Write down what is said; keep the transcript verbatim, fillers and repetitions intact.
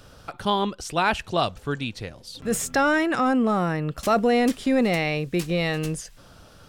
dot com slash club for details. The Stein Online Clubland Q and A begins